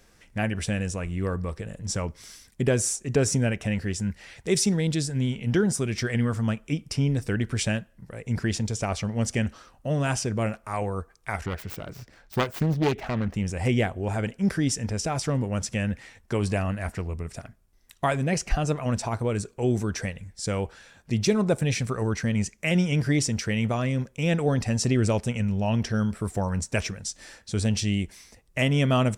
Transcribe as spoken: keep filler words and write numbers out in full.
ninety percent is like you are booking it. And so it does it does seem that it can increase. And they've seen ranges in the endurance literature anywhere from like eighteen to thirty percent increase in testosterone. Once again, only lasted about an hour after exercise. So that seems to be a common theme, is that, hey, yeah, we'll have an increase in testosterone, but once again, goes down after a little bit of time. All right, the next concept I want to talk about is overtraining. So the general definition for overtraining is any increase in training volume and or intensity resulting in long-term performance detriments. So essentially, any amount of